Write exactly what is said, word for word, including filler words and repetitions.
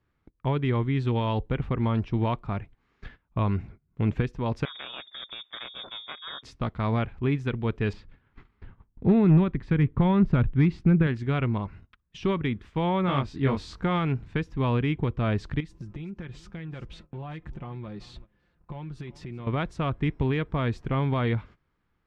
audiovizuālu performanču vakari. Um, un festivāls tā kā var līdzdarboties. Un notiks arī koncerti visas nedēļas garumā. Šobrīd fonā jau skan festivāla rīkotājs Kristis Dinters skaņdarbs Laika tramvajs. Kompozīcija no vecā tipa Liepājas tramvaja